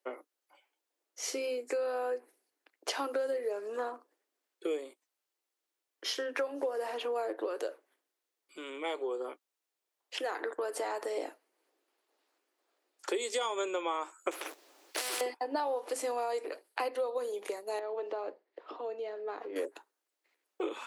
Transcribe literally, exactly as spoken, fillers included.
嗯，是一个唱歌的人吗？对。是中国的还是外国的？嗯，外国的。是哪个国家的呀？可以这样问的吗？哎，那我不行，我要挨个问一遍，那要问到猴年马月。